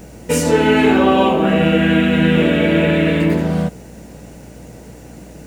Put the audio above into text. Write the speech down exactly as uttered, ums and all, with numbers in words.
Stay awake.